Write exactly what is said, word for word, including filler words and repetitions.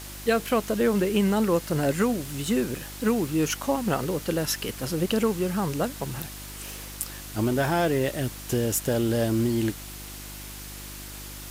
Jag pratade ju om det innan låten här, rovdjur. Rovdjurskameran låter läskigt. Alltså vilka rovdjur handlar det om här? Ja, men det här är ett ställe en mil